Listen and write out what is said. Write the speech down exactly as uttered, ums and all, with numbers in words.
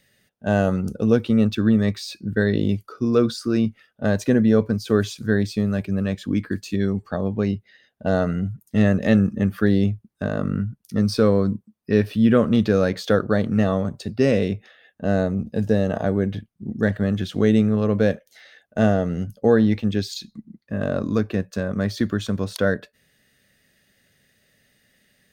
um, looking into Remix very closely. Uh, it's going to be open source very soon, like in the next week or two, probably, um, and and and free. Um, and so if you don't need to like start right now today, um, then I would recommend just waiting a little bit. Um, or you can just uh, look at uh, my Super Simple Start